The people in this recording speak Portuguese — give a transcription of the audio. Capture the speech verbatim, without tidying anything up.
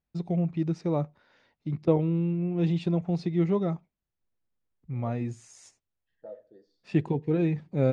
corrompida, sei lá. Então a gente não conseguiu jogar, mas Chato isso. ficou por aí.